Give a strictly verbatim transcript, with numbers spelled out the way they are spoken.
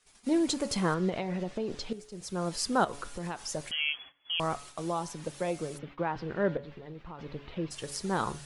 Nearer to the town, the air had a faint taste and smell of smoke, perhaps after or a loss of the fragrance of grass and herbage than any positive taste or smell.